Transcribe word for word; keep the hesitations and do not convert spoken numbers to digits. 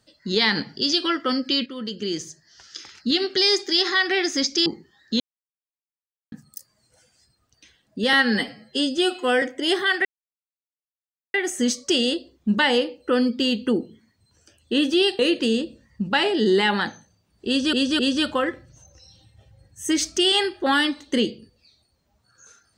n is equal to twenty-two degrees. In place three hundred sixty, n is equal to three hundred sixty by twenty-two is equal to eighty by eleven is, is, is equal to sixteen point three.